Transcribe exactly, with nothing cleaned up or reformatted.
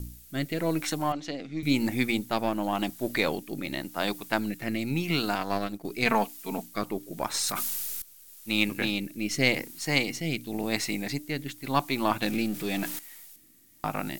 Mä en tiedä, oliko se vaan se hyvin, hyvin tavanomainen pukeutuminen tai joku tämmöinen, että hän ei millään lailla niin kuin erottunut katukuvassa. Niin, okay. niin, niin se, se, ei, se ei tullut esiin. Ja sitten tietysti Lapinlahden lintujen